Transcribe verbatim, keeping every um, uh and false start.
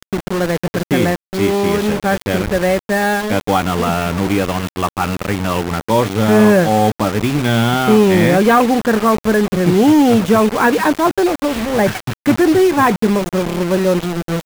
controladeta per sí, telèfon, sí, sí, fas portadeta... Que quan a la Núria doncs la fan reina d'alguna cosa, uh, o padrina... Sí, eh? Hi ha algun cargol per entremig, o algú... Em falten els dels bolets, que també hi vaig amb els dels rovellons i les